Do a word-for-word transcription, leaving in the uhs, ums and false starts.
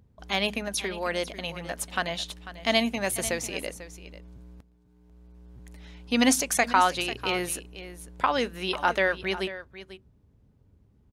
anything that's rewarded, anything that's punished, and anything that's associated. Humanistic psychology is probably the other really